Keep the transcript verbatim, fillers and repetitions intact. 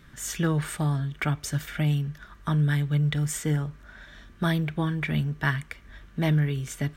Slow fall drops of rain on my windowsill, mind wandering back, memories that